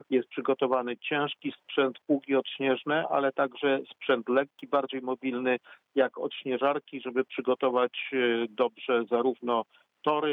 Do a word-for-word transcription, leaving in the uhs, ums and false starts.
jest przygotowany ciężki sprzęt, pługi odśnieżne, ale także sprzęt lekki, bardziej mobilny, jak odśnieżarki, żeby przygotować dobrze zarówno tory,